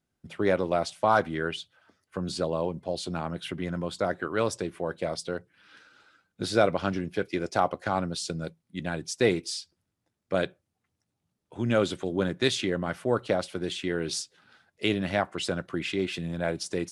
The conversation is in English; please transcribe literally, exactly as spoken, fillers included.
three out of the last five years from Zillow and Pulsenomics for being the most accurate real estate forecaster. This is out of one hundred fifty of the top economists in the United States, but who knows if we'll win it this year. My forecast for this year is eight and a half percent appreciation in the United States.